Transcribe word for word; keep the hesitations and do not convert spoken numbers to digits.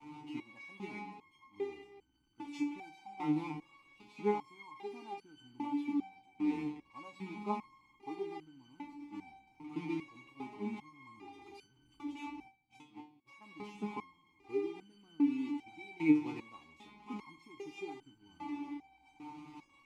기회가 한계가 있는 거죠. 그 집회를 참가해서 집에 가세요, 해산하세요 정도만 할 수 있는 거죠. 네. 안 하시니까 벌금 삼백만 원? 네. 근데 범법은 벌금 삼백만 원 받았어요. 그렇죠. 사람들이 수석거든요. 벌금 삼백만 원이 개개인에게 부과되는 거 아니죠. 단체 주주한테 부과하는